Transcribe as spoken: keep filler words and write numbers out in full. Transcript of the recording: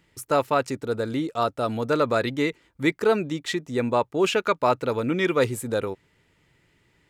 ಮುಸ್ತಫಾ ಚಿತ್ರದಲ್ಲಿ ಆತ ಮೊದಲ ಬಾರಿಗೆ ವಿಕ್ರಮ್ ದೀಕ್ಷಿತ್ ಎಂಬ ಪೋಷಕ ಪಾತ್ರವನ್ನು ನಿರ್ವಹಿಸಿದರು.